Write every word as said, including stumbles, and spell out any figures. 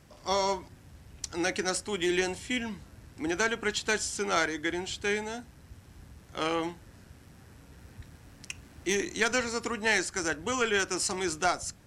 А на киностудии «Ленфильм» мне дали прочитать сценарий Горенштейна. И я даже затрудняюсь сказать, было ли это самоиздатское